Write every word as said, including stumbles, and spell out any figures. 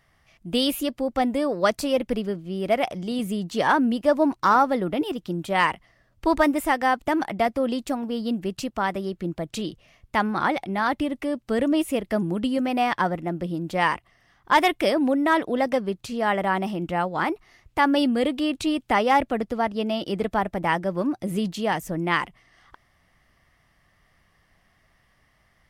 தேசிய பூப்பந்து ஒற்றையர் பிரிவு வீரர் லீ ஜிஜியா மிகவும் ஆவலுடன் இருக்கின்றார். பூப்பந்து சகாப்தம் டத்தோ லீ சொங்வேயின் வெற்றி பாதையை பின்பற்றி தம்மால் நாட்டிற்கு பெருமை சேர்க்க முடியுமென அவர் நம்புகின்றார். அதற்கு முன்னாள் உலக வெற்றியாளரான ஹென்ராவான் தம்மை மெருகேற்றி தயார்படுத்துவார் என எதிர்பார்ப்பதாகவும் ஜிஜியா சொன்னார்.